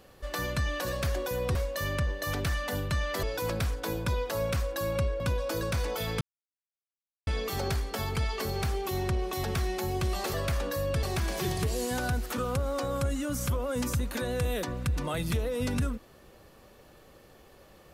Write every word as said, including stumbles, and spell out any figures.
Тебе открою свой секрет моей любви.